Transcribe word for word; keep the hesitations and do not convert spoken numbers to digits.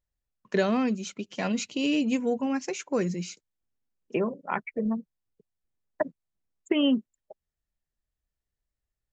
grandes, pequenos, que divulgam essas coisas. Eu acho que não. Sim,